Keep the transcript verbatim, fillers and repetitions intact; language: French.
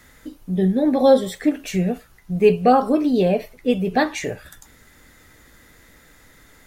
De nombreuses sculptures, des bas-reliefs et des peintures.